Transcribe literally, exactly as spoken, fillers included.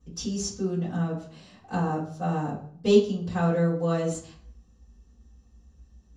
a teaspoon of, of uh, baking powder was